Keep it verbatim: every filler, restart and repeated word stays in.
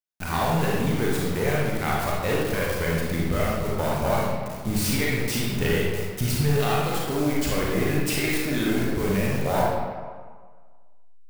Havnen er alligevel som lærevikar for adfærdsvanskelige børn på Bornholm i cirka ti dage. De smed andre sko i toilettet, tæskede løs på en anden brok.